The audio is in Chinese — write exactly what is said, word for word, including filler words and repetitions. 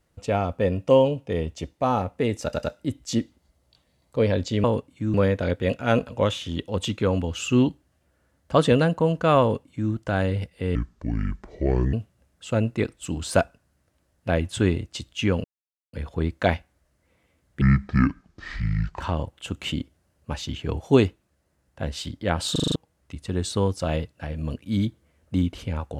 食便当第一百八十一集，各位兄弟姊妹，友妹大家平安，我是欧志强牧师。头前咱讲到犹大的背叛，选择自杀来做一种的悔改，彼得提口出去嘛是后悔，但是耶稣伫这个所在来问伊：你听我